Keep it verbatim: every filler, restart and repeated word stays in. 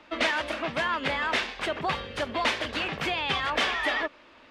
Around, around now, jump up, jump up and get down.